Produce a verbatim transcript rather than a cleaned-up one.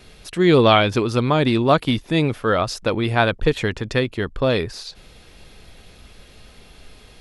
Realize it was a mighty lucky thing for us that we had a pitcher to take your place.